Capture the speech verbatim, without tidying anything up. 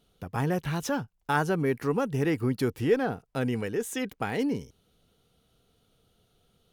तपाईँलाई थाहा छ, आज मेट्रोमा धेरै घुइँचो थिएन अनि मैले सिट पाएँ नि।